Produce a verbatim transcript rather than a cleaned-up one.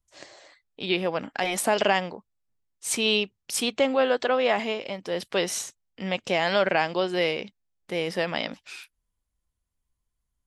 Y yo dije, bueno, ahí está el rango. Si sí tengo el otro viaje, entonces pues me quedan los rangos de, de eso de Miami.